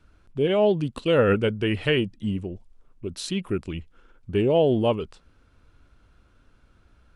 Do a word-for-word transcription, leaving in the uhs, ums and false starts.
They all declare that they hate evil, but secretly they all love it.